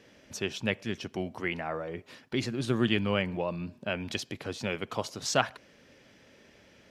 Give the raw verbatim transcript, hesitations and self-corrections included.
It's negligible green arrow, but he said it was a really annoying one, um, just because, you know, the cost of sack.